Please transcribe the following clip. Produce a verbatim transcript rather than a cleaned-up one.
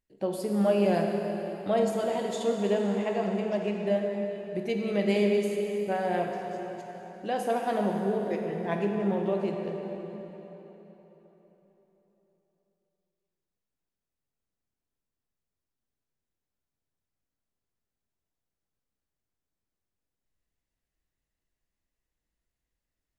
توصيل ميه ميه صالحه للشرب ده من حاجه مهمه جدا. بتبني مدارس. ف لا صراحه انا مبهور، يعني عاجبني الموضوع جدا.